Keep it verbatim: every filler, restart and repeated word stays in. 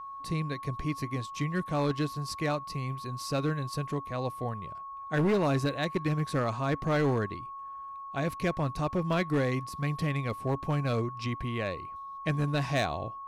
team that competes against junior colleges and scout teams in Southern and Central California. I realize that academics are a high priority. I have kept on top of my grades, maintaining a four point oh G P A. And then the how.